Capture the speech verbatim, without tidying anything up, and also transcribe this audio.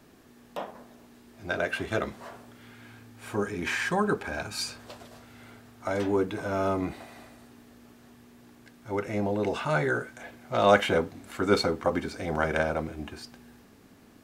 And that actually hit him. For a shorter pass, I would um, I would aim a little higher. Well, actually, I, for this, I would probably just aim right at him and just